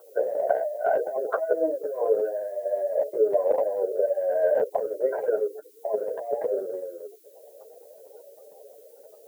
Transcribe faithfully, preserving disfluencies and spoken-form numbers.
some kind of, you know, of uh, conviction on the part of the